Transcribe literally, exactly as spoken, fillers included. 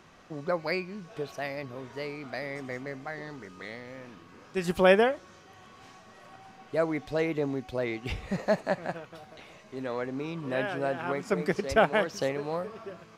The way to San Jose, bam, bam, bam, bam, bam, bam. Did you play there? Yeah, we played and we played. You know what I mean? Yeah, nudge, nudge, yeah, wink, some wink, good say times. No more, say no more. Yeah.